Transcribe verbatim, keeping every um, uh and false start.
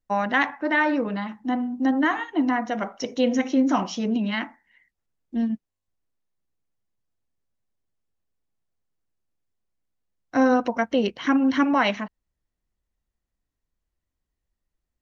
อ๋อได้ก็ได้อยู่นะนานนานนานนานๆจะแบบจะกินสักชิ้นสองชิ้นอย่างเงี้ยอืมเออปกติทำทำบ่อยค่ะ